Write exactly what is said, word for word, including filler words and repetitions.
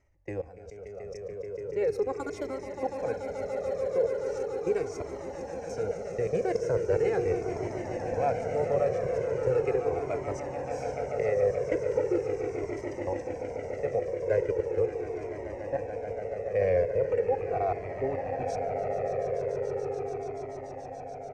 っていう話で、その話はどこから聞いたかというと、未来さんで、未来さん誰やねんっていうのは昨日のラジオを聞いていただければ分かりますけど、えー、結構特にのでも大丈夫ですよっていうね、えー、やっぱり僕がこういう